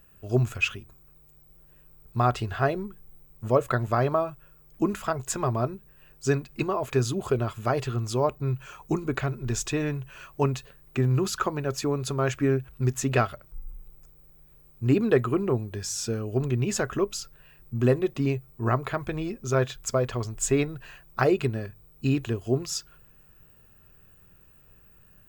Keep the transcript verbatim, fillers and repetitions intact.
Rum verschrieben. Martin Heim, Wolfgang Weimar und Frank Zimmermann sind immer auf der Suche nach weiteren Sorten, unbekannten Destillen und Genusskombinationen, zum Beispiel mit Zigarre. Neben der Gründung des äh, Rumgenießer-Clubs blendet die Rum Company seit zweitausendzehn eigene edle Rums